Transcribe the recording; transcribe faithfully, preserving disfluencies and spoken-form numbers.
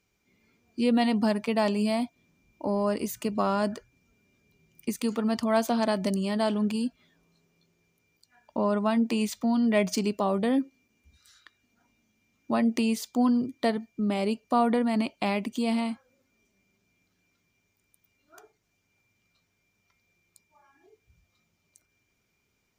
ये मैंने भर के डाली है। और इसके बाद इसके ऊपर मैं थोड़ा सा हरा धनिया डालूँगी और one teaspoon red chilli powder, one teaspoon turmeric powder मैंने ऐड किया है।